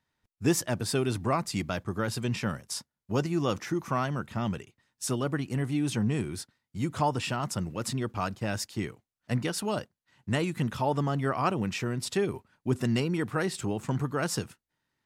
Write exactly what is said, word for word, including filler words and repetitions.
This episode is brought to you by Progressive Insurance. Whether you love true crime or comedy, celebrity interviews or news, you call the shots on what's in your podcast queue. And guess what? Now you can call them on your auto insurance too with the Name Your Price tool from Progressive.